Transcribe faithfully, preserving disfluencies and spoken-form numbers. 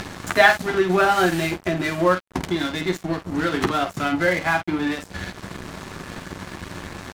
stack really well, and they and they work, you know, they just work really well. So I'm very happy with this.